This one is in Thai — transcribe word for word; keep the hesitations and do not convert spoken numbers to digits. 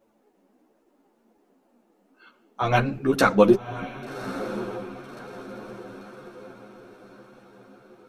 เอางั้นรู้จักบริ